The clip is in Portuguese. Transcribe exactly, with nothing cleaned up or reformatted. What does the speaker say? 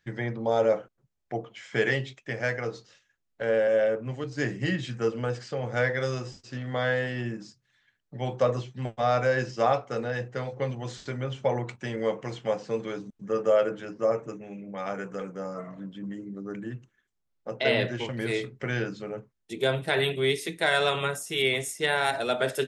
que vem de uma área um pouco diferente, que tem regras, é, não vou dizer rígidas, mas que são regras assim mais voltadas para uma área exata, né? Então, quando você mesmo falou que tem uma aproximação do, da, da área de exatas numa área da, da, de línguas ali, até É, me deixa meio porque surpreso, né? digamos que a linguística ela é uma ciência, ela é bastante